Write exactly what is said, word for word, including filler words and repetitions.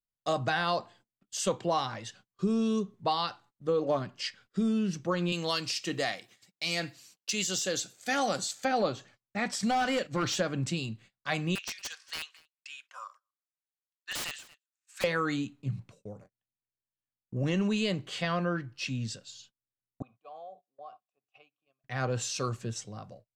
about supplies. Who bought the lunch? Who's bringing lunch today? And Jesus says, fellas, fellas, that's not it. Verse seventeen, I need you to think deeper. This is very important. When we encounter Jesus, we don't want to take him at a surface level.